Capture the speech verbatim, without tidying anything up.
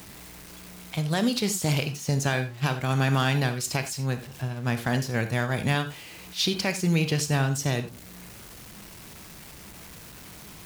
And let me just say, since I have it on my mind, I was texting with uh, my friends that are there right now. She texted me just now and said,